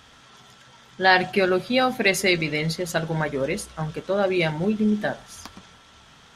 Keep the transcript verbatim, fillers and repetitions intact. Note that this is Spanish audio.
La arqueología ofrece evidencias algo mayores, aunque todavía muy limitadas.